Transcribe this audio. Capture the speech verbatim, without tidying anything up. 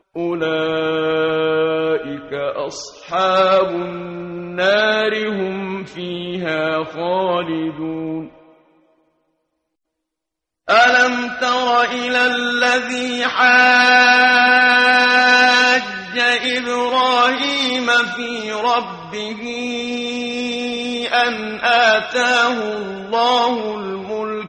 أولئك أصحاب النار هم فيها خالدون ألم تر إلى الذي حاج إبراهيم في ربه أن آتاه الله الملك